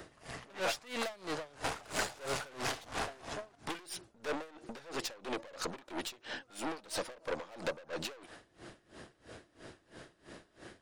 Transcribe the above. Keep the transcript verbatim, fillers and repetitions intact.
لښتې لاندې دغه پولیس د میل د هغې چاودنې په اړه خبرې کوي چې زموږ د سفر پر مهال د باباجي او